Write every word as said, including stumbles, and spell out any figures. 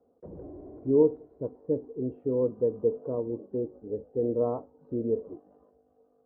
Pyo's success ensured that Decca would take Westenra seriously.